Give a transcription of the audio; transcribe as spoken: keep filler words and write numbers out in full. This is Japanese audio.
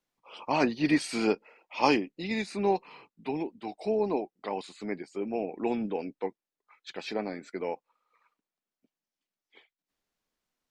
あ、イギリス。はい。イギリスの、どの、どこのがおすすめです？もう、ロンドンとしか知らないんですけど。